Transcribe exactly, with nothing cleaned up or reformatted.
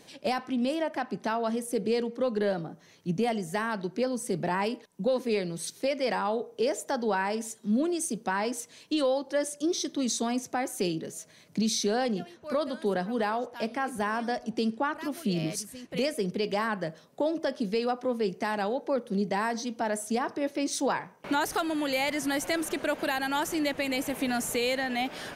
É a primeira capital a receber o programa, idealizado pelo SEBRAE, governos federal, estaduais, municipais e outras instituições parceiras. Cristiane, produtora rural, é casada e tem quatro filhos. Desempregada, conta que veio aproveitar a oportunidade para se aperfeiçoar. Nós, como mulheres, nós temos que procurar a nossa independência financeira, né?